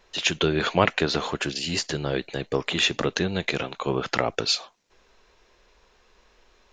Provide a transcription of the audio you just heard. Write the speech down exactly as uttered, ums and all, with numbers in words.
Ці чудові хмарки захочуть з'їсти навіть найпалкіші противники ранкових трапез.